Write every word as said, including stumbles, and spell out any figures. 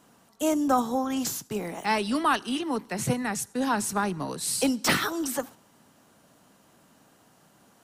in the Holy Spirit. Jumal ilmutas ennast pühas vaimus. In tongues of